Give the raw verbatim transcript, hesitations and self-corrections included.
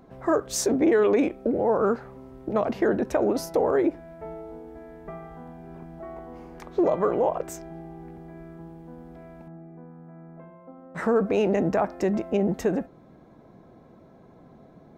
hurt severely or not here to tell his story. Love her lots. Her being inducted into the